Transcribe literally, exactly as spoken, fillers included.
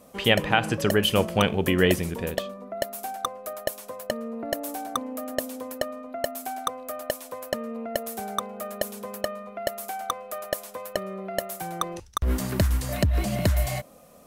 P M past its original point will be raising the pitch.